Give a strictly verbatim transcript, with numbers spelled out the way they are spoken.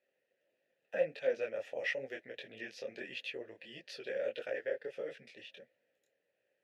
Einen Teil seiner Forschung widmete Nilsson der Ichthyologie, zu der er drei Werke veröffentlichte.